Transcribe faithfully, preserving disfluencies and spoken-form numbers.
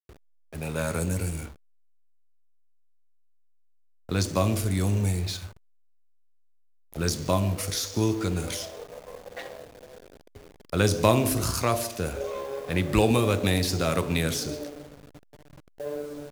en hulle herinneringe. Hulle is bang vir jong mense. Hulle is bang vir skoolkinders. Hulle is bang vir grafte en die blomme wat mense daarop neersit.